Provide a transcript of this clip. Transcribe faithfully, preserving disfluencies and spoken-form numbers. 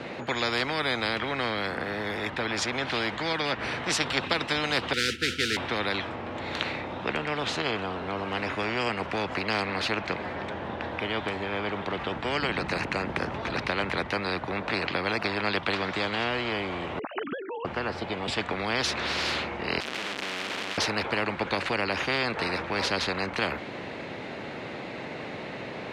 Por la demora en algunos eh, establecimientos de Córdoba, dice que es parte de una estrategia electoral. Bueno, no lo sé, no, no lo manejo yo, no puedo opinar, ¿no es cierto? Creo que debe haber un protocolo y lo, tratan, lo estarán tratando de cumplir. La verdad es que yo no le pregunté a nadie, y tal, así que no sé cómo es. Eh, hacen esperar un poco afuera a la gente y después hacen entrar.